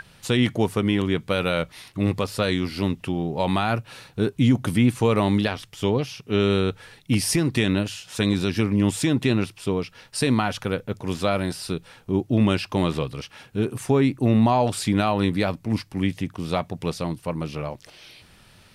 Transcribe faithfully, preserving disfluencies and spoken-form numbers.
saí com a família para um passeio junto ao mar e o que vi foram milhares de pessoas e centenas, sem exagero nenhum, centenas de pessoas sem máscara a cruzarem-se umas com as outras. Foi um mau sinal enviado pelos políticos à população de forma geral.